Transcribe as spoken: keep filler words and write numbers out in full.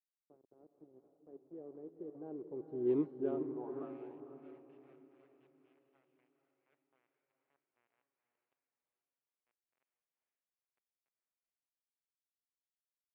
ไปเที่ยวในเขตนั่นของจีนยัง